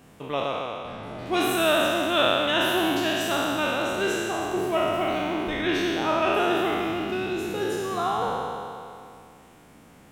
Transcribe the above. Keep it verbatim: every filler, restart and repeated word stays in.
Poți să mi-asum ce s-a întâmplat astăzi? Am făcut foarte, foarte multe greșeli, am ratat de foarte multe stăți la